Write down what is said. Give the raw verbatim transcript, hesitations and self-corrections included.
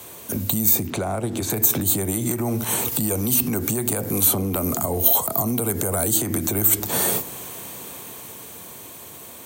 Diese klare gesetzliche Regelung, die ja nicht nur Biergärten, sondern auch andere Bereiche betrifft,